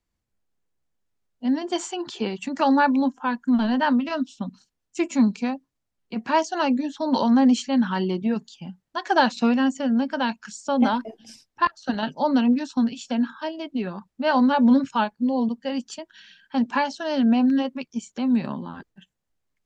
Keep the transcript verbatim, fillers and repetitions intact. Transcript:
E ne desin ki? Çünkü onlar bunun farkında. Neden biliyor musun? Şu çünkü e, personel gün sonunda onların işlerini hallediyor ki. Ne kadar söylense de ne kadar kızsa da personel onların gün sonunda işlerini hallediyor. Ve onlar bunun farkında oldukları için hani personeli memnun etmek istemiyorlar.